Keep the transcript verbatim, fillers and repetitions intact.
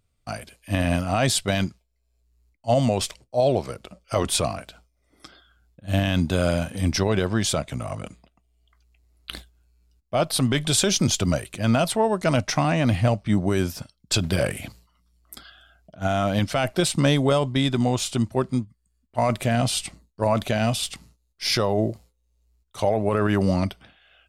And I spent almost all of it outside and uh, enjoyed every second of it. But some big decisions to make, and that's what we're going to try and help you with today. Uh, in fact, this may well be the most important podcast, broadcast, show, call it whatever you want,